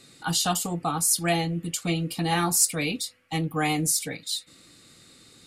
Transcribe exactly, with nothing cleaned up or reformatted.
A shuttle bus ran between Canal Street and Grand Street.